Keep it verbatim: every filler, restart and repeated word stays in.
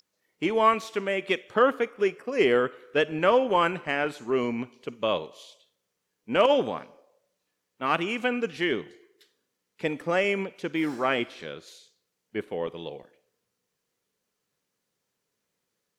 He wants to make it perfectly clear that no one has room to boast. No one, not even the Jew, can claim to be righteous before the Lord.